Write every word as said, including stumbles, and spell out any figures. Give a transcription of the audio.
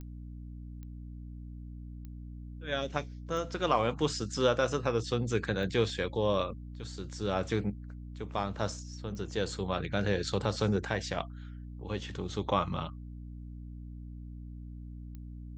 对啊，他他这个老人不识字啊，但是他的孙子可能就学过就识字啊，就就帮他孙子借书嘛。你刚才也说他孙子太小，不会去图书馆嘛。